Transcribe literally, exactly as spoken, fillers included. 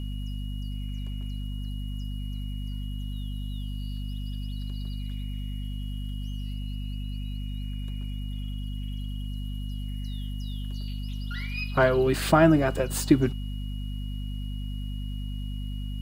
Alright, well we finally got that stupid